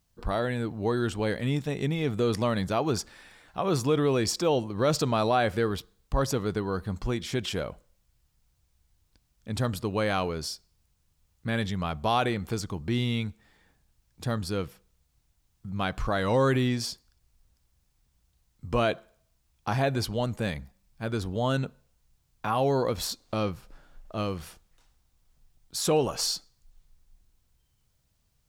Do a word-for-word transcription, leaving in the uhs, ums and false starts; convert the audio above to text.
prior to the Warrior's Way or anything, any of those learnings, I was, I was literally still the rest of my life. There was parts of it that were a complete shit show in terms of the way I was managing my body and physical being, in terms of my priorities. But I had this one thing. I had this one hour of of of solace